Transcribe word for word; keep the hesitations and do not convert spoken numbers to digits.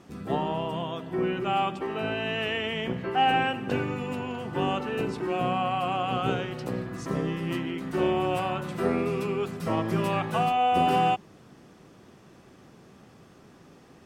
Walk without blame and do what is right. Speak the truth from your heart.